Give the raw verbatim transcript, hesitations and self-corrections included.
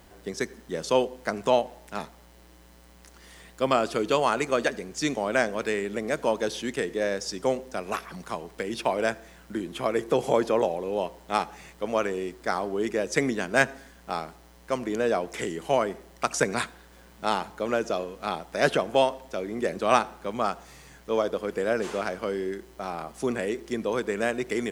認識耶穌更多啊！咁啊，除咗話呢個一營之外呢，我哋另一個嘅暑期嘅事工就係籃球比賽呢，聯賽亦都開咗鑼咯喎啊！咁我哋教會嘅青年人呢，啊，今年呢又旗開得勝啦啊！咁呢就啊第一場波就已經贏咗啦，咁啊都為到佢哋呢嚟到係去啊歡喜，見到佢哋呢呢幾年